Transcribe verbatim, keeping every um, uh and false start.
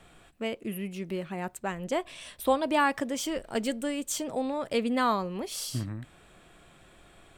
ve üzücü bir hayat bence. Sonra bir arkadaşı acıdığı için onu evine almış. Hı hı.